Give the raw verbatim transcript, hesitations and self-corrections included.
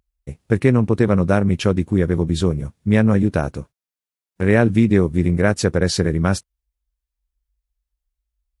E, perché non potevano darmi ciò di cui avevo bisogno, mi hanno aiutato. Real Video vi ringrazia per essere rimasti